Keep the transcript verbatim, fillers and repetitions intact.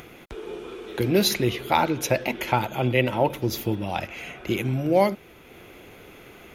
Genüsslich radelte Eckhart an den Autos vorbei, die im Morgen